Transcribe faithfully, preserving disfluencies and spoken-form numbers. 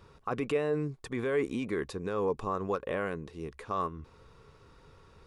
I began to be very eager to know upon what errand he had come.